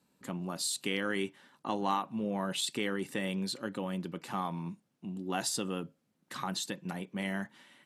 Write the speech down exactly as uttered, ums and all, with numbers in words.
become less scary. A lot more scary things are going to become less of a constant nightmare.